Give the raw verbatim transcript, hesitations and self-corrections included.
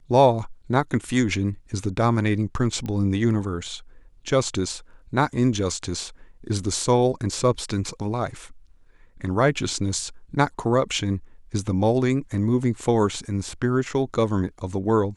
Law, not confusion, is the dominating principle in the universe. Justice, not injustice, is the soul and substance of life. And righteousness, not corruption, is the molding and moving force in the spiritual government of the world.